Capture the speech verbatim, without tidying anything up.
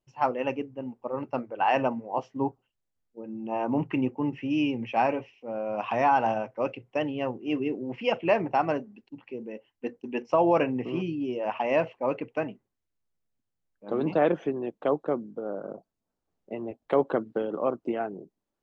مساحة قليلة جدًا مقارنةً بالعالم وأصله، وإن ممكن يكون في مش عارف آه، حياة على كواكب تانية وإيه، وإيه، وفي أفلام اتعملت بتقول ك ب بت بتصوّر إن مم. في حياة في كواكب تانية، طب انت فاهمني؟ عارف ان الكوكب ان الكوكب الارض يعني